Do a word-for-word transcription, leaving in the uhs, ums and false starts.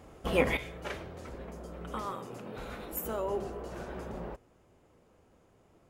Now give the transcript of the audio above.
Here. Um, so